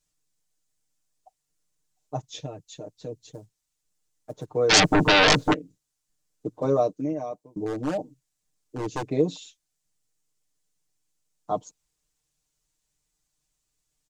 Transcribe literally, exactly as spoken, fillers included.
अच्छा अच्छा अच्छा अच्छा। अच्छा कोई बात नहीं, कोई बात नहीं। तो कोई बात नहीं, आप घूमो ऋषिकेश। आप